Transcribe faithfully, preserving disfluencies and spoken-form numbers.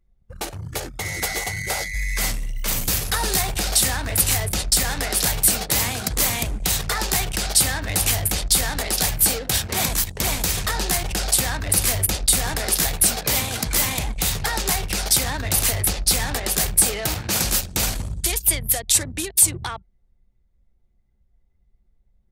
Tribute to our